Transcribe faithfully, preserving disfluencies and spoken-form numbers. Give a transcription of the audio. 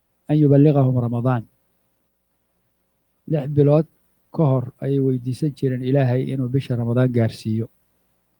an yuballiqahum ramadaan lix bilood ka hor ayay weydiisan jireen ilaahay inuu bisha ramadaan gaarsiiyo